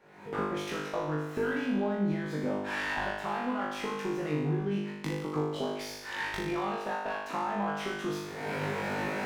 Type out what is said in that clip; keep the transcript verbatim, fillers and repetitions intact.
Purpose Church over thirty-one years ago, at a time when our church was in a really difficult place. To be honest, at that time, our church was